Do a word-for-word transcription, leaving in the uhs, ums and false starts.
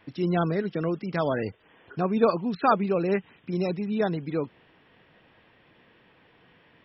ကြေညာမယ်လို့ကျွန်တော်တို့သိထားပါတယ်နောက်ပြီးတော့အခုစပြီးတော့လည်းပြည်နယ်အသီးသီးကနေပြီးတော့